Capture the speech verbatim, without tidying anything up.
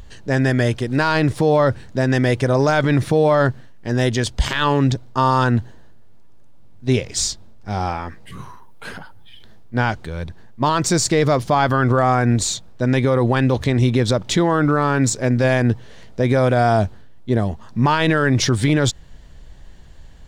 then they make it nine four, then they make it eleven four, and they just pound on the ace. Uh, Gosh. Not good. Monsis gave up five earned runs. Then they go to Wendelken. He gives up two earned runs. And then they go to, you know, Minor and Trevino.